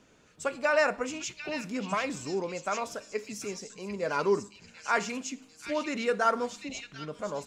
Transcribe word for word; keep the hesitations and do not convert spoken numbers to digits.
Só que, galera, pra gente conseguir mais ouro, aumentar nossa eficiência em minerar ouro, a gente poderia dar uma fortuna pra nós.